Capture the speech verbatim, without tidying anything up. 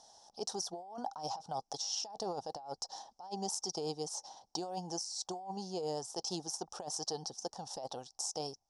It was worn, I have not the shadow of a doubt, by Mister Davis during the stormy years that he was the President of the Confederate States.